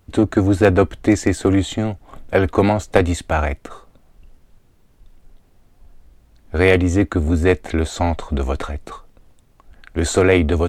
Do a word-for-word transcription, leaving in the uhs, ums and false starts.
Plutôt que vous adoptez ces solutions, elles commencent à disparaître. Réalisez que vous êtes le centre de votre être, le soleil de votre